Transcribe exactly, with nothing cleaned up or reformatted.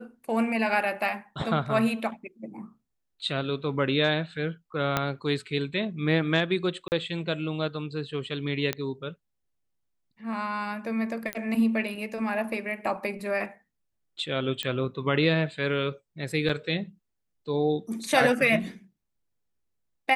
Phone में लगा रहता है, तो हाँ हाँ। वही टॉपिक देना। चलो तो बढ़िया है फिर। क्विज खेलते हैं, मैं मैं भी कुछ क्वेश्चन कर लूंगा तुमसे सोशल मीडिया के ऊपर। हाँ, तुम्हें तो करने ही पड़ेंगे, तुम्हारा फेवरेट टॉपिक जो है। चलो चलो तो बढ़िया है फिर। ऐसे ही करते हैं। तो स्टार्ट चलो करें। फिर,